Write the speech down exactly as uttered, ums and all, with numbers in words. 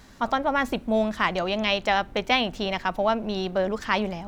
เอาตอนประมาณสิบโมงค่ะเดี๋ยวยังไงจะไปแจ้งอีกทีนะคะเพราะว่ามีเบอร์ลูกค้าอยู่แล้ว